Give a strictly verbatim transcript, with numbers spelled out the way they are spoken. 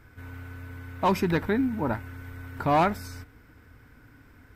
Auschet de crin, voilà. Cars.